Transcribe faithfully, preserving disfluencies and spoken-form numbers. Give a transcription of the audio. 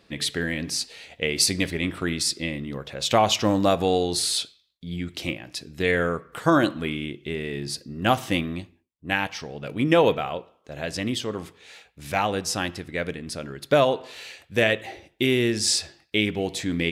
experience a significant increase in your testosterone levels. You can't. There currently is nothing natural that we know about that has any sort of valid scientific evidence under its belt that is able to make